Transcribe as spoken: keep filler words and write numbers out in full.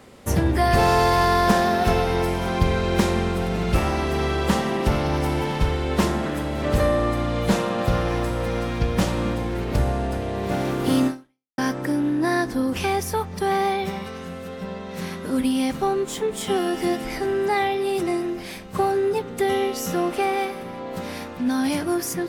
계속될 우리의 봄 춤추듯 흩날리는 꽃잎들 속에 너의 웃음